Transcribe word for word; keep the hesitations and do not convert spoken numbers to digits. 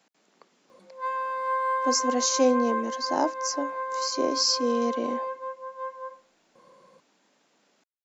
Возвращение мерзавца все серии.